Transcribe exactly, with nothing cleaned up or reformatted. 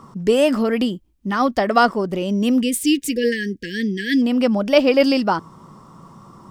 ಬೇಗ್ ಹೊರ್ಡಿ! ನಾವ್ ತಡವಾಗ್ ಹೋದ್ರೆ ನಿಮ್ಗೆ ಸೀಟ್ ಸಿಗಲ್ಲ ಅಂತ ನಾನ್ ನಿಮ್ಗೆ ಮೊದ್ಲೇ ಹೇಳಿರ್ಲಿಲ್ವಾ?